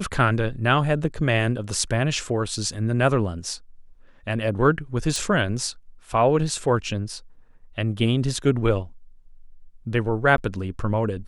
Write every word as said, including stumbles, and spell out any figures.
of Conde now had the command of the Spanish forces in the Netherlands, and Edward, with his friends, followed his fortunes and gained his goodwill. They were rapidly promoted.